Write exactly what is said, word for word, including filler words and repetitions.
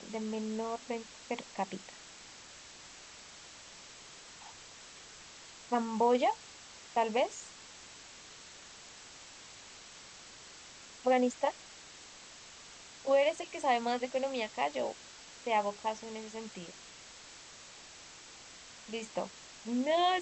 de menor renta per cápita. Camboya, tal vez. Afganistán. Tú eres el que sabe más de economía acá, yo te hago caso en ese sentido. Listo. No,